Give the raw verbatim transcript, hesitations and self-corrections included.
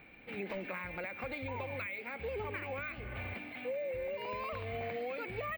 ยิงตรงกลางไปแล้วเขาจะยิงตรงไหนครับเข้าไปดูฮะสุดยอด